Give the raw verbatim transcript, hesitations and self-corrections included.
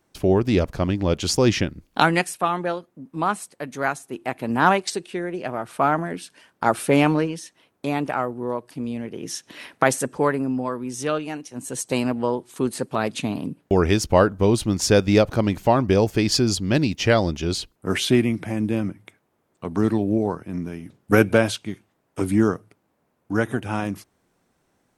for the upcoming legislation. Our next farm bill must address the economic security of our farmers, our families, and our rural communities by supporting a more resilient and sustainable food supply chain. For his part, Boozman said the upcoming farm bill faces many challenges. A receding pandemic, a brutal war in the breadbasket of Europe, record high inflation.